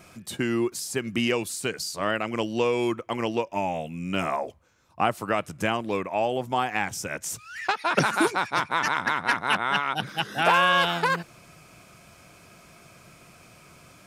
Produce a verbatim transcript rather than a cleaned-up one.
to Symbiosis. All right, I'm going to load. I'm going to load. Oh, no. I forgot to download all of my assets. uh.